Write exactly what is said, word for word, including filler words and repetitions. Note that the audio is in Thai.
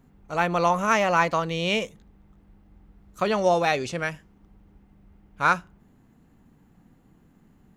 อะไรมาร้องไห้อะไรตอนนี้เขายังวอลแวร์อยู่ใช่ไหมฮะ